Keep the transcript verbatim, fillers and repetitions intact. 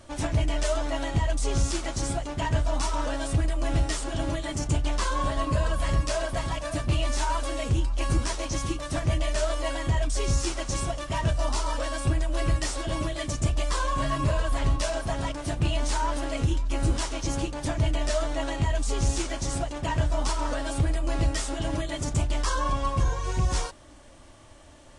Turning it low, gonna let them see, see that you sweat, gotta go hard. When those winning women, this willing, willing to take it all. When them girls and girls that like to be in charge, when the heat get too hot, they just keep turning it up. Never let them see, see that you sweat, gotta go hard. When those winning women, this willing, willing to take it all. When them girls and girls that like to be in charge, when the heat get too hot, they just keep turning it up. Never let them see, see that you sweat, gotta go hard. When those winning women, this willing, willing to take it all.